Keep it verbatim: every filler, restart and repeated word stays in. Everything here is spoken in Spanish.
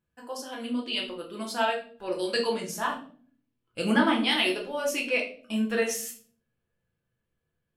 cosas al mismo tiempo que tú no sabes por dónde comenzar. En una mañana yo te puedo decir que entre